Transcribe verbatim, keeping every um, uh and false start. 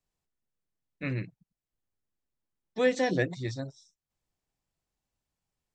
嗯，不会在人体身，